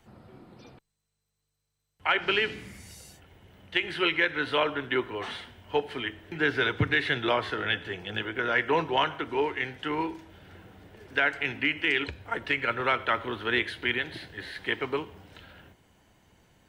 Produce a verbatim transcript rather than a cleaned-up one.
I believe things will get resolved in due course, hopefully. There's a reputation loss or anything, you know, because I don't want to go into that in detail. I think Anurag Thakur is very experienced, is capable.